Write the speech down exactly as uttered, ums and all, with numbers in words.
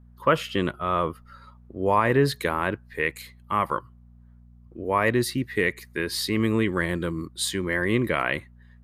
question of why does God pick Avram? Why does he pick this seemingly random Sumerian guy